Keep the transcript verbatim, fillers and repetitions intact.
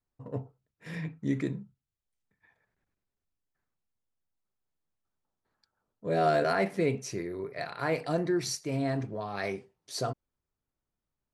You could, well, I think too, I understand why some